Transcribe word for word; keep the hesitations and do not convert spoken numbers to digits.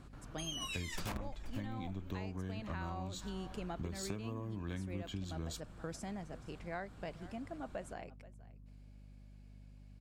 explain it. A card well, you hanging know, in the doorway I how he came up in a reading. He straight up came up as a person, as a patriarch, but he can come up as like